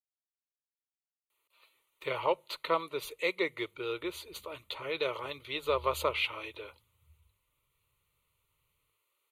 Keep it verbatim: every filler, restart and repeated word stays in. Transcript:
Der Hauptkamm des Eggegebirges ist ein Teil der Rhein-Weser-Wasserscheide.